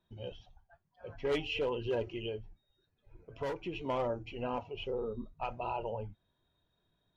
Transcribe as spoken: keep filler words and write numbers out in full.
A trade show executive approaches Marge and offers her a bottle